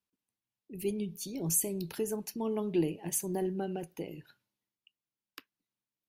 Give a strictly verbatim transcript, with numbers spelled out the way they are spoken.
Venuti enseigne présentement l'anglais à son alma mater.